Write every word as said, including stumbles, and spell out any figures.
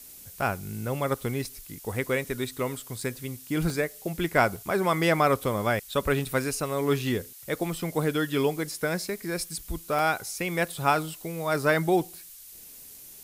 Tá, não maratonista, que correr quarenta e dois quilômetros com cento e vinte quilos é complicado. Mas uma meia maratona, vai. Só pra gente fazer essa analogia. É como se um corredor de longa distância quisesse disputar cem metros rasos com o Usain Bolt.